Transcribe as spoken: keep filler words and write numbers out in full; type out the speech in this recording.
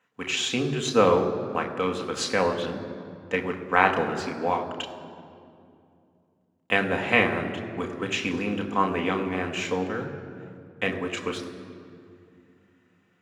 which seemed as though, like those of a skeleton, they would rattle as he walked. And the hand with which he leaned upon the young man's shoulder, and which was